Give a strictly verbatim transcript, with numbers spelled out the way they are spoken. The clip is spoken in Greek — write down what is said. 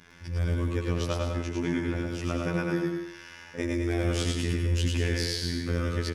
Δεν έχω και το στάδιο που δίνει τους λατέρατε, ενημέρωση και μουσικές υπέροχες.